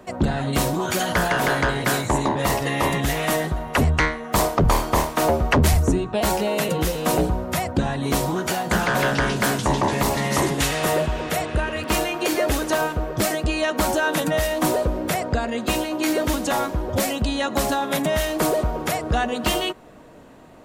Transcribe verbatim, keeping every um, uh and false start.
Karibu kakale sipetele sipetele Karibu kakale sipetele Karigilingile muta kurigi ya kutamene Karigilingile muta kurigi ya kutamene Karigilingile